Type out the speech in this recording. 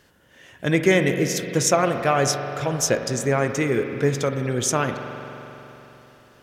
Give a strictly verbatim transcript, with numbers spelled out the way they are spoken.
And again, it's the silent guy's concept is the idea based on the neuroscience.